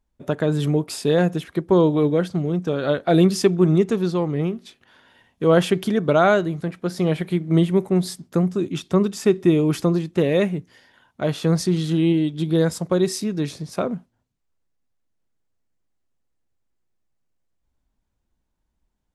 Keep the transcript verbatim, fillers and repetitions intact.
tacar as smokes certas, porque, pô, eu, eu gosto muito. A- além de ser bonita visualmente, eu acho equilibrada. Então, tipo assim, eu acho que mesmo com s- tanto estando de C T ou estando de T R, as chances de, de ganhar são parecidas, sabe?